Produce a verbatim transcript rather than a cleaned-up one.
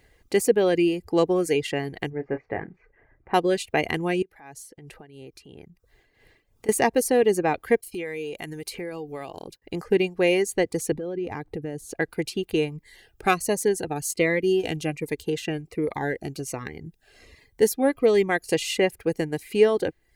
Disability, Globalization, and Resistance, published by N Y U Press in twenty eighteen. This episode is about crypt theory and the material world, including ways that disability activists are critiquing processes of austerity and gentrification through art and design. This work really marks a shift within the field of